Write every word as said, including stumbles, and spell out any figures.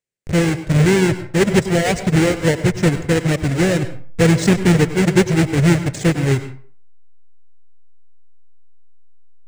So to me, maybe gets lost in the overall picture of the twelve nothing win, but it's something that individually for him could certainly